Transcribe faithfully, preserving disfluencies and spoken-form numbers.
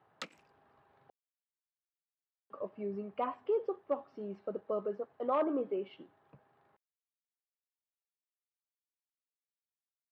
Of using cascades of proxies for the purpose of anonymization.